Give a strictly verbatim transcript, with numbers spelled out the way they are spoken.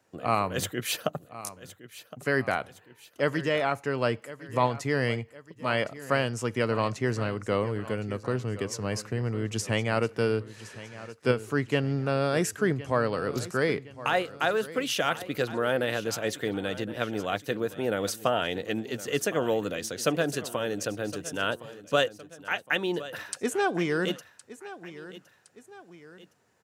Um, ice cream shop. Um, ice cream shop. Very bad. Every day after like volunteering, my friends, like the other volunteers, and I would go and we would go to Nookler's and we would get some ice cream and we would just hang out at the the freaking uh, ice cream parlor. It was great. I, I was pretty shocked because Mariah and I had this ice cream and I didn't have any Lactaid with me and I was fine. And it's it's like a roll of the dice. Like sometimes it's fine and sometimes it's not. But I, I mean, isn't that weird? It, isn't that weird? Isn't that weird?